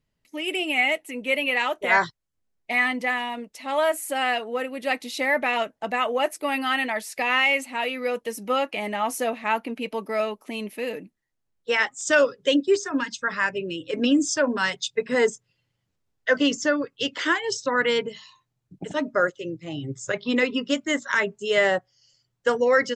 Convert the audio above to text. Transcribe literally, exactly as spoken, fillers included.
completing it and getting it out there. Yeah. And um, tell us, uh, what would you like to share about, about what's going on in our skies, how you wrote this book, and also how can people grow clean food? Yeah, so thank you so much for having me. It means so much because, okay, so it kind of started, it's like birthing pains. Like, you know, you get this idea, the Lord just